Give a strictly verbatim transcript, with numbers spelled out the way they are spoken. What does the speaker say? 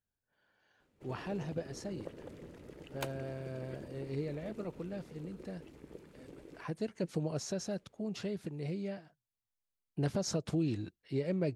وحالها بقى سيء. فهي العبرة كلها في ان انت هتركب في مؤسسة تكون شايف ان هي نفسها طويل، يا اما